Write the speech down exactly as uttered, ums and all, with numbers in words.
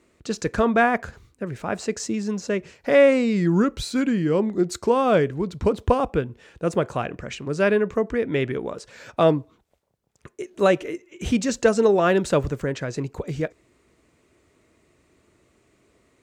just to come back every five, six seasons, say, hey, Rip City, um, it's Clyde. What's, what's poppin'? That's my Clyde impression. Was that inappropriate? Maybe it was. Um, it, like, it, he just doesn't align himself with the franchise. And he, he